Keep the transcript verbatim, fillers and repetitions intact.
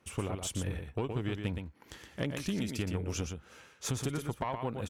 prolaps med rødpåvirkning er en klinisk diagnose, som stilles på baggrund af